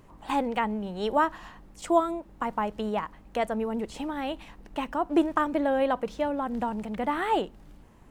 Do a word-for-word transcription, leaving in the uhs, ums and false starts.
แพลนกันอย่างนี้ว่าช่วงปลายปลายปีอ่ะแกจะมีวันหยุดใช่ไหมแกก็บินตามไปเลยเราไปเที่ยวลอนดอนกันก็ได้